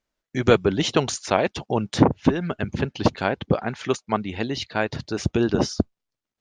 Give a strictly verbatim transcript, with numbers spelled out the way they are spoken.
Über Belichtungszeit und Filmempfindlichkeit beeinflusst man die Helligkeit des Bildes.